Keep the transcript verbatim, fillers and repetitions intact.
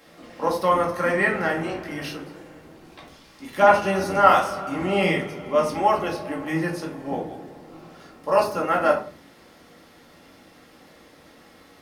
Просто он откровенно о ней пишет. И каждый из нас имеет возможность приблизиться к Богу. Просто надо